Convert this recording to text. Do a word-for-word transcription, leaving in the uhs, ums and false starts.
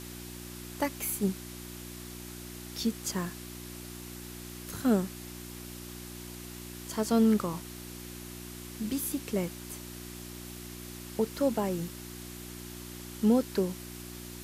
taxi, 기차, train, 자전거, bicyclette, 오토바이, 모토,